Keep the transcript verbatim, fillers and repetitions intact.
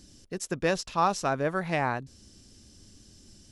It's the best toss I've ever had.